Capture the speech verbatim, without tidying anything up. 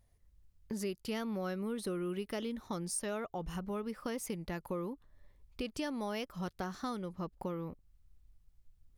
যেতিয়া মই মোৰ জৰুৰীকালীন সঞ্চয়ৰ অভাৱৰ বিষয়ে চিন্তা কৰোঁ তেতিয়া মই এক হতাশা অনুভৱ কৰোঁ।